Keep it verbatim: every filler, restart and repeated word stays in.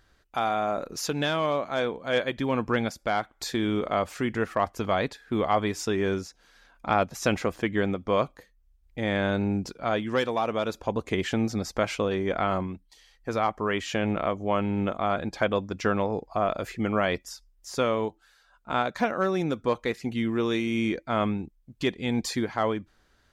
Uh, so now I, I do want to bring us back to uh, Friedrich Rotzeweite, who obviously is uh, the central figure in the book. And uh, you write a lot about his publications, and especially um, his operation of one uh, entitled The Journal uh, of Human Rights. So uh, kind of early in the book, I think you really um, get into how he